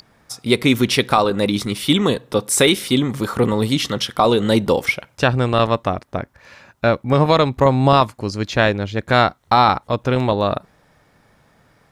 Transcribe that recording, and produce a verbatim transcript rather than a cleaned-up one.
який ви чекали на різні фільми, то цей фільм ви хронологічно чекали найдовше. Тягне на «Аватар», так. Ми говоримо про «Мавку», звичайно ж, яка, а, отримала